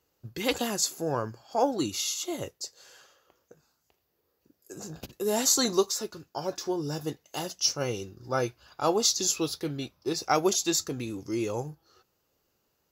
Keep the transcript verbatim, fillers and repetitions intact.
big-ass form. Holy shit. It actually looks like an R two eleven F train. Like, I wish this was gonna be this. I wish this could be real.